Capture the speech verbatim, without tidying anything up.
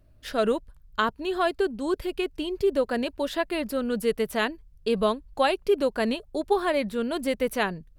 উদাহরণস্বরূপ, আপনি হয়তো দু থেকে তিনটি দোকানে পোশাকের জন্য যেতে চান এবং কয়েকটি দোকানে উপহারের জন্য যেতে চান।